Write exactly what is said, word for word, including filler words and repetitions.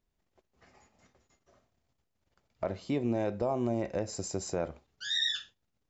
архивные данные ссср